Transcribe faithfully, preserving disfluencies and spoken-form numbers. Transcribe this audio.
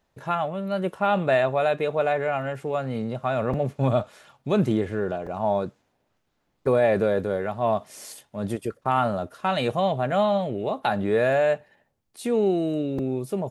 看，我说那就看呗，回来别回来这让人说你你好像有什么问题似的。然后对对对，然后我就去看了，看了以后，反正我感觉就这么